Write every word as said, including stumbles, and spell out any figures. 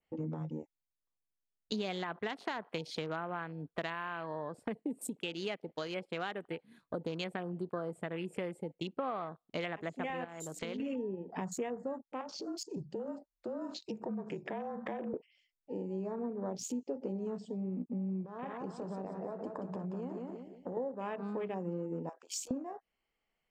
primaria. ¿Y en la playa te llevaban tragos? Si querías, te podías llevar o, te, o tenías algún tipo de servicio de ese tipo. ¿Era la playa Hacía, privada del hotel? Sí, hacías dos pasos y todos, todos, es como que cada, cada eh, digamos, lugarcito tenías un, un bar, esos bar acuáticos también, o bar mm. fuera de, de la piscina.